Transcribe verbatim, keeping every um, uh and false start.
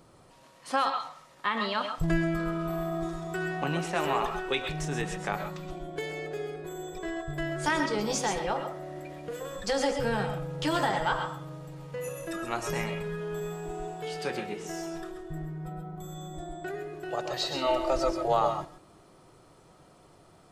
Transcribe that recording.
そう、兄よ。お兄さんはおいくつですか？さんじゅうにさいよ。ジョゼ君、兄弟はいません。一人です。私の家族は